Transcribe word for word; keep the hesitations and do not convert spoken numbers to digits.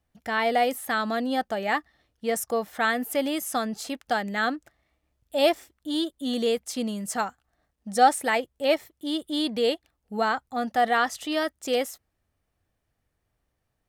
कायलाई सामान्यतया यसको फ्रान्सेली संक्षिप्त नाम एफइईले चिनिन्छ, जसलाई एफइइडे वा अन्तर्राष्ट्रिय चेस